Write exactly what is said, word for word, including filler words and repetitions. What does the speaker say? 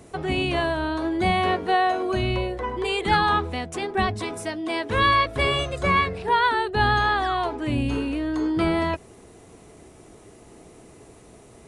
Never will need all felting projects I've never finished and probably